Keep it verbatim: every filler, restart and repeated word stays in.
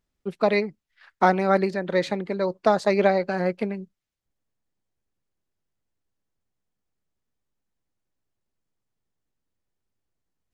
करे आने वाली जनरेशन के लिए उतना सही रहेगा, है कि नहीं?